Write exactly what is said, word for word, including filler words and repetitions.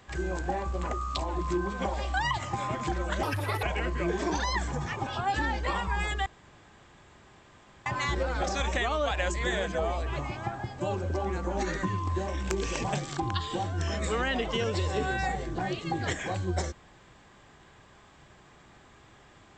We don't dance no more. All we do is talk. I should have came up like that spin, dog. Miranda killed it.